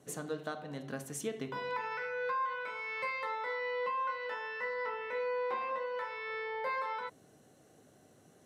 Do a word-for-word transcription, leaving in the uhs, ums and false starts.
Empezando el tap en el traste siete.